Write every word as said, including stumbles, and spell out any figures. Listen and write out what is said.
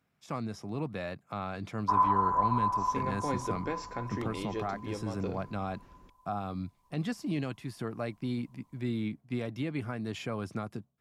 on this a little bit uh, in terms of your own mental fitness and some, some personal practices and whatnot. Um, and just so you know, too, sir, like the, the the the idea behind this show is not to